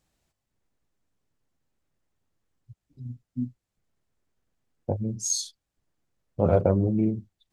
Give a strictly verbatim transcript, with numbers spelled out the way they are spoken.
الخميس والألموني